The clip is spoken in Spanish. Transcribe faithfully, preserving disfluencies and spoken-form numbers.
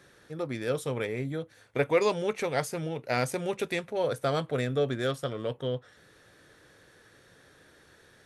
Viendo videos sobre ello. Recuerdo mucho, hace, mu- hace mucho tiempo estaban poniendo videos a lo loco